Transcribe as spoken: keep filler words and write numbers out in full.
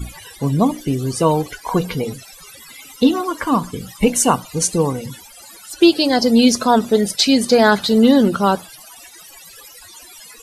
will not be resolved quickly. Emma McCarthy picks up the story. Speaking at a news conference Tuesday afternoon, Carter